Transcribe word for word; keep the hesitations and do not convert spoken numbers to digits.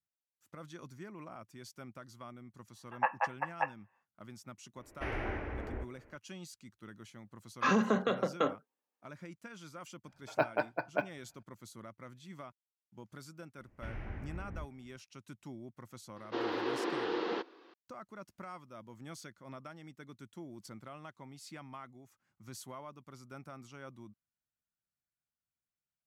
Wprawdzie od wielu lat jestem tak zwanym profesorem uczelnianym, a więc na przykład takim, jakim był Lech Kaczyński, którego się profesorem nazywa. Ale hejterzy zawsze podkreślali, że nie jest to profesura prawdziwa, bo prezydent R P nie nadał mi jeszcze tytułu profesora Belwederskiego. To akurat prawda, bo wniosek o nadanie mi tego tytułu Centralna Komisja Magów wysłała do prezydenta Andrzeja Dudy.